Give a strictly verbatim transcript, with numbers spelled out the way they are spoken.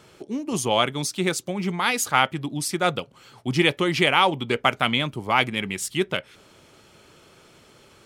um dos órgãos que responde mais rápido o cidadão. O diretor-geral do departamento, Wagner Mesquita,